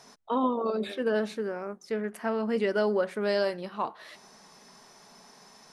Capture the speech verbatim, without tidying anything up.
哦，是的，是的，就是他们会觉得我是为了你好。